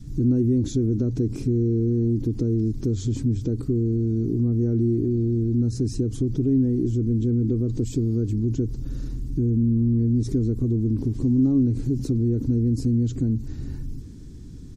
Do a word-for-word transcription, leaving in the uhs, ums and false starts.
największy wydatek i tutaj też żeśmy się tak umawiali na sesji absolutoryjnej, że będziemy dowartościowywać budżet Miejskiego Zakładu Budynków Komunalnych, co by jak najwięcej mieszkań